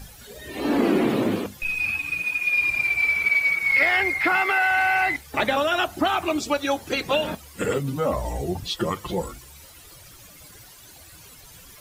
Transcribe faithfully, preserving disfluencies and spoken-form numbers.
Incoming! I got a lot of problems with you people. And now, Scott Clark.